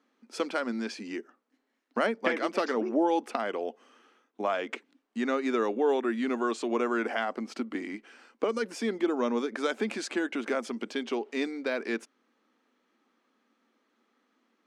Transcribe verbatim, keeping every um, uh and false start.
sometime in this year, right? Like, I'm talking a world title, like, you know, either a world or universal, whatever it happens to be. But I'd like to see him get a run with it because I think his character's got some potential in that it's